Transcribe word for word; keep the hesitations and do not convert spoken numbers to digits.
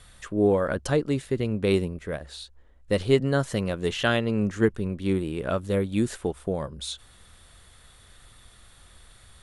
She wore a tightly fitting bathing dress that hid nothing of the shining, dripping beauty of their youthful forms.